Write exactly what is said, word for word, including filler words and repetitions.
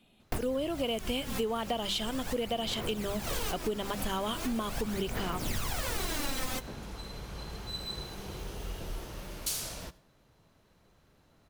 Rũĩ rũgerete thĩ wa ndaraca na kũrĩa ndaraca ĩno kwĩna matawa ma kũmũrĩka.